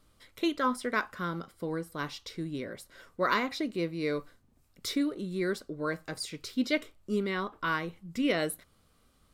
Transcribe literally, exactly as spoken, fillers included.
katedoster.com forward slash two years, where I actually give you two years worth of strategic email ideas